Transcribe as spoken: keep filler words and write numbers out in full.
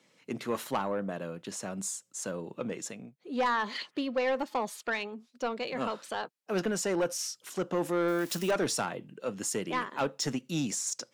into a flower meadow just sounds so amazing. Yeah, beware the false spring. Don't get your oh. hopes up. I was going to say, let's flip over to the other side of the city, yeah. out to the east.